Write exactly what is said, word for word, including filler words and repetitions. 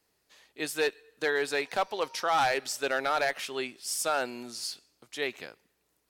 is that there is a couple of tribes that are not actually sons of Jacob.